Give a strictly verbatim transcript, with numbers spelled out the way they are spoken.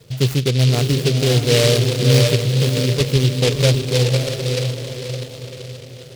Keď si keď nám napíšete, že nie ste vypočuli podcast,